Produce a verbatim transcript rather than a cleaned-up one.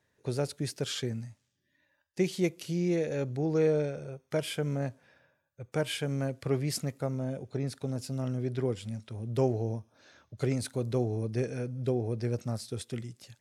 козацької старшини. Тих, які були першими, першими провісниками українського національного відродження, того довгого, українського довгого, довгого дев'ятнадцятого століття.